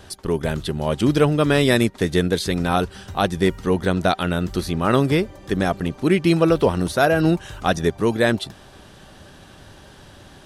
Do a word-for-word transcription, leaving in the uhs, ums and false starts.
इस प्रोग्राम च मौजूद रहूंगा मैं यानी तेजिंदर सिंह नाल। अज दे प्रोग्राम दा आनंद तुसीं माणोगे ते मैं अपनी पूरी टीम वालों तुहानूं सारिआं नूं अज दे प्रोग्राम च